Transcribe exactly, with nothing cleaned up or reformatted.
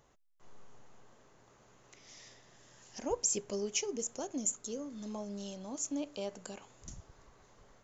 робзи получил бесплатный скилл на молниеносный эдгар